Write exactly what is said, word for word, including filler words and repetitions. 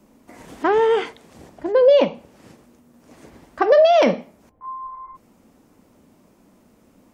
아, 감독님! 감독님!